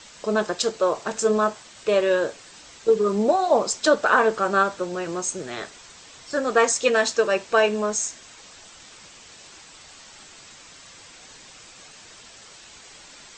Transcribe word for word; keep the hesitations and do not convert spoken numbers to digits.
こうなんかちょっと集まってる部分もちょっとあるかなと思いますね。そういうの大好きな人がいっぱいいます。